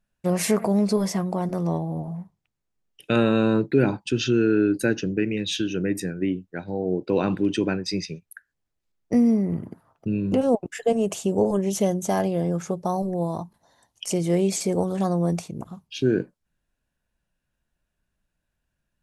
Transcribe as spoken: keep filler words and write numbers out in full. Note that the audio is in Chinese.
都是工作相关的喽。呃，对啊，就是在准备面试、准备简历，然后都按部就班的进行。嗯，因嗯，为我不是跟你提过，我之前家里人有说帮我解决一些工作上的问题吗？是，